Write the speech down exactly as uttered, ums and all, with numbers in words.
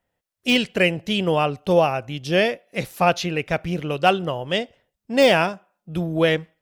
Il Trentino Alto Adige, è facile capirlo dal nome, ne ha due.